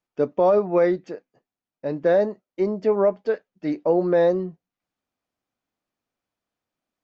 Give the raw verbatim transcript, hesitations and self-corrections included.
The boy waited, and then interrupted the old man.